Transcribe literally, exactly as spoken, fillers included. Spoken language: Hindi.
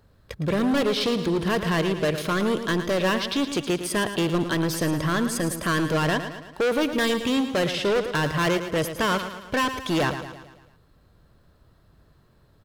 ब्रह्म ऋषि दूधाधारी बर्फानी अंतर्राष्ट्रीय चिकित्सा एवं अनुसंधान संस्थान द्वारा कोविड नाइन्टीन पर शोध आधारित प्रस्ताव प्राप्त किया।